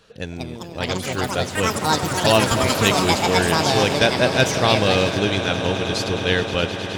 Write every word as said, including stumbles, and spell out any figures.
And, and like, I'm sure that's what a lot of people's takeaways were. So, like, that, that, that trauma of living that moment is still there, but